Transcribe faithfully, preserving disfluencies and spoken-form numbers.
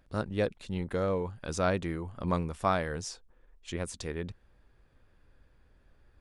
Not yet can you go, as I do, among the fires. She hesitated.